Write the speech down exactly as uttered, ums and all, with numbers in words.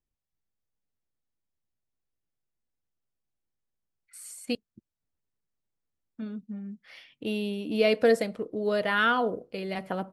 Sim. Uhum. E, e aí, por exemplo, o oral, ele é aquela